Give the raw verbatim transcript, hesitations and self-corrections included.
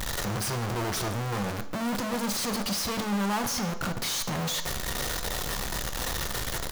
Самое больше внимания. Ну, это будет все-таки в сфере инноваций, как ты считаешь?